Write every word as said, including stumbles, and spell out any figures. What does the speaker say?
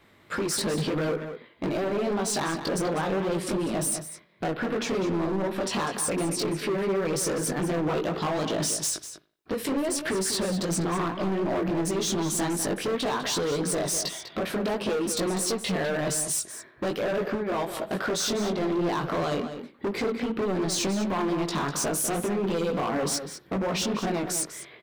priesthood, he wrote, an Aryan must act as a latter-day Phineas by perpetrating lone wolf attacks against inferior races and their white apologists. The Phineas priesthood does not, in an organizational sense, appear to actually exist, but for decades, domestic terrorists, like Eric Rudolph, a Christian identity acolyte, who killed people in a string of bombing attacks at Southern gay bars, abortion clinics,